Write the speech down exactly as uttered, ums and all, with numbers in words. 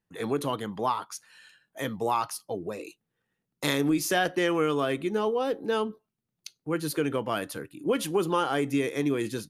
And we're talking blocks and blocks away. And we sat there and we were like, you know what? No, we're just going to go buy a turkey, which was my idea anyway, just